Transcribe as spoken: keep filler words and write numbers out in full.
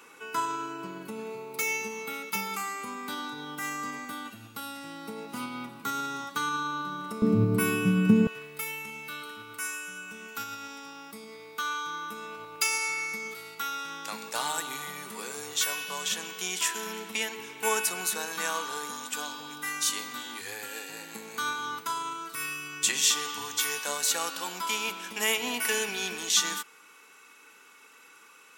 当大雨吻上茂盛的唇边，我总算了了一桩心愿，只是不知道小童的那个秘密是